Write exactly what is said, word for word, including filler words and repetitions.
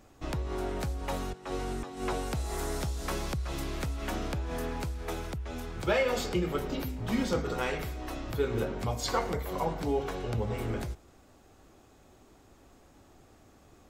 Wij als innovatief duurzaam bedrijf vinden maatschappelijk verantwoord ondernemen.